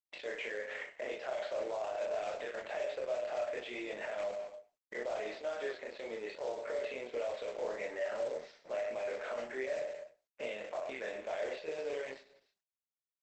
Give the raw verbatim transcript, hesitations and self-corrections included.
researcher, and he talks a lot about different types of autophagy and how your body's not just consuming these old proteins, but also organelles like mitochondria and even viruses that are in